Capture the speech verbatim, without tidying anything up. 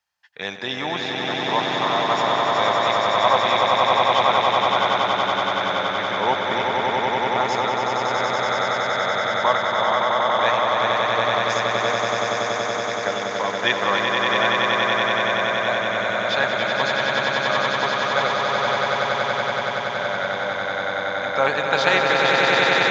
الديوث بتروح مثلًا زي ما بتيجي مثلًا عربي الريف الأوروبي مثلًا برّه بتتكلم في update رهيب يعني شايف إن الpositive الpositive بلد آآ أنت أنت شايف